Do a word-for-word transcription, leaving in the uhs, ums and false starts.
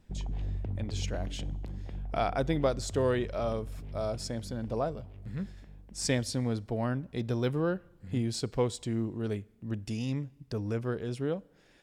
and distraction. Uh, I think about the story of uh, Samson and Delilah. Mm-hmm. Samson was born a deliverer. Mm-hmm. He was supposed to really redeem, deliver Israel.